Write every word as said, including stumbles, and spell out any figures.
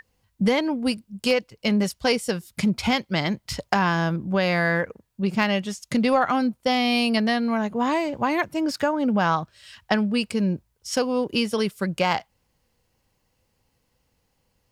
then we get in this place of contentment um, where we kind of just can do our own thing. And then we're like, why, why aren't things going well? And we can so easily forget